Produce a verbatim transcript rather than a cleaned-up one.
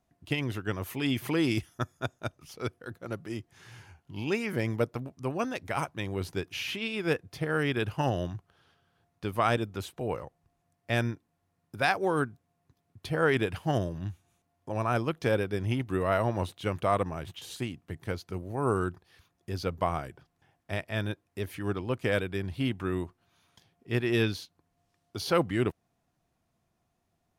kings are going to flee, flee. So they're going to be leaving. But the, the one that got me was that she that tarried at home divided the spoil. And that word tarried at home, when I looked at it in Hebrew, I almost jumped out of my seat because the word is abide. And if you were to look at it in Hebrew, it is so beautiful.